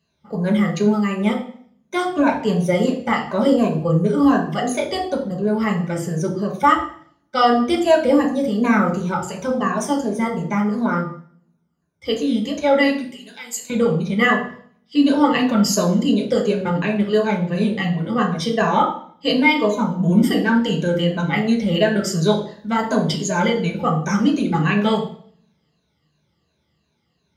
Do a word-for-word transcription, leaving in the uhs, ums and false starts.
của Ngân hàng Trung ương Anh nhé. Các loại tiền giấy hiện tại có hình ảnh của nữ hoàng vẫn sẽ tiếp tục được lưu hành và sử dụng hợp pháp. Còn tiếp theo kế hoạch như thế nào thì họ sẽ thông báo sau thời gian để tang nữ hoàng. Thế thì tiếp theo đây kinh tế nước Anh sẽ thay đổi như thế nào? Khi nữ hoàng Anh còn sống thì những tờ tiền bằng Anh được lưu hành với hình ảnh của nữ hoàng ở trên đó. Hiện nay có khoảng bốn phẩy năm tỷ tờ tiền bằng Anh như thế đang được sử dụng và tổng trị giá lên đến khoảng tám mươi tỷ bằng Anh cơ.